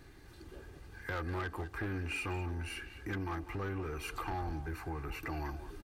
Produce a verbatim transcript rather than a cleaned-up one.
Add Michael Penn's songs in my playlist Calm Before the Storm.